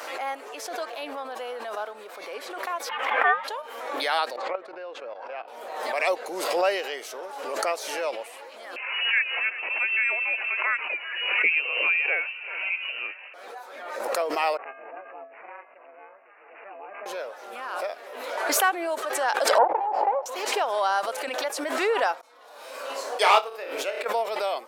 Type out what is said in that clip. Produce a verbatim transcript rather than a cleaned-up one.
En is dat ook een van de redenen waarom je voor deze locatie koos? Ja, dat grotendeels wel. Ja. Maar ook hoe het gelegen is hoor, de locatie zelf. Ja. We komen eigenlijk zo. Ja. Ja. We staan nu op het, uh, het open. Heb je al uh, wat kunnen kletsen met buren? Ja, dat hebben we zeker wel gedaan.